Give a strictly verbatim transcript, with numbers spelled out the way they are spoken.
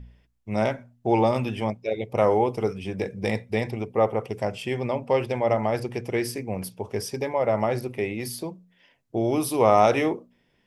né? Pulando de uma tela para outra, de, de- dentro dentro do próprio aplicativo, não pode demorar mais do que três segundos, porque se demorar mais do que isso, o usuário